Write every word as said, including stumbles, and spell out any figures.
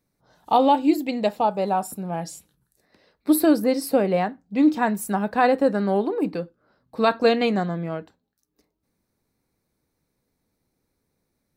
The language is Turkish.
Allah yüz bin defa belasını versin. Bu sözleri söyleyen, dün kendisine hakaret eden oğlu muydu? Kulaklarına inanamıyordu.